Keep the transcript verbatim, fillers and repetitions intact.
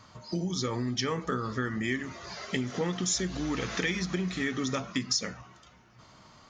Usa um jumper vermelho enquanto segura três brinquedos da Pixar.